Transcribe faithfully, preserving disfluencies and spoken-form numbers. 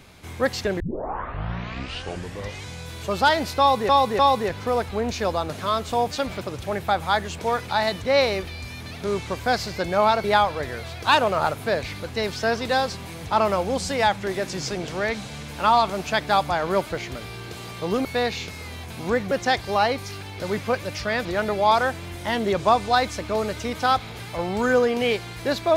Rick's gonna be. So as I installed the, installed, the, installed the acrylic windshield on the console for the twenty-five Hydro Sport, I had Dave, who professes to know how to be outriggers. I don't know how to fish, but Dave says he does. I don't know. We'll see after he gets these things rigged, and I'll have them checked out by a real fisherman. The Lumifish Rigmatech lights that we put in the tram, the underwater, and the above lights that go in the T-top are really neat. This boat